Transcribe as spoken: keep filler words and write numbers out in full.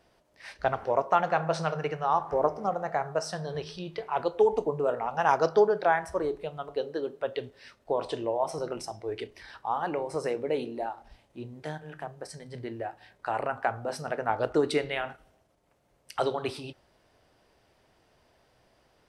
കാരണം പുറത്താണ് കമ്പഷൻ നടന്നിരിക്കുന്നത്. ആ പുറത്ത് നടന്ന കമ്പഷനിൽ നിന്ന് ഹീറ്റ് അകത്തോട്ട് കൊണ്ടുവരണം. അങ്ങനെ അകത്തോട്ട് ട്രാൻസ്ഫർ ചെയ്യിപ്പിക്കാൻ നമുക്ക് എന്ത് പറ്റും? കുറച്ച് ലോസസുകൾ സംഭവിക്കും. ആ ലോസസ് എവിടെയില്ല? ഇൻറ്റേർണൽ കമ്പഷൻ എഞ്ചിൻ്റെ ഇല്ല. കാരണം കമ്പഷൻ നടക്കുന്ന അകത്ത് വെച്ച് തന്നെയാണ്. അതുകൊണ്ട് ഹീറ്റ്